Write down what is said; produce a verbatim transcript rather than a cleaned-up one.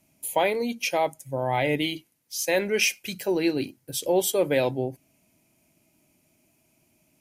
Finely chopped variety, Sandwich piccalilli, is also available.